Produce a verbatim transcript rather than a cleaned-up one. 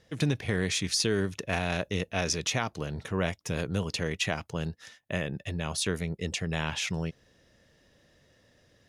In the parish, you've served uh, as a chaplain, correct? A military chaplain, and, and now serving internationally.